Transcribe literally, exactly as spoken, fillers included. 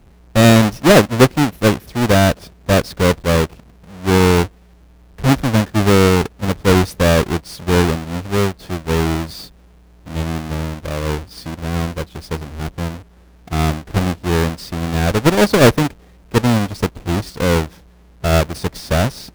And yeah, looking like through that that scope, like you're coming from Vancouver in a place that it's very unusual to raise many million dollar seed round. That just doesn't happen. Um, coming here and seeing that, but also I think getting just a taste of uh, the success